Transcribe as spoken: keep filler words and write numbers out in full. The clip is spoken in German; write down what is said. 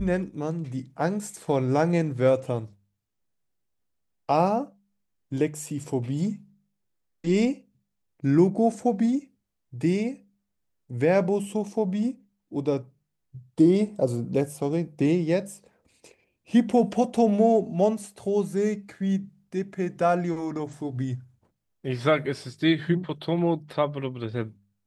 Nennt man die Angst vor langen Wörtern? A. Lexiphobie, B. Logophobie, D. Verbosophobie oder D, also let's, sorry, D jetzt, Hippopotomonstrossequidipedaliolophobie. Ich sag, es ist die Hypotomotabrobresen.